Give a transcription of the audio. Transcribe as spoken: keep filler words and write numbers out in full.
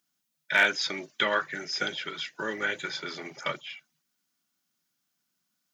Add some dark and sensuous romanticism touch.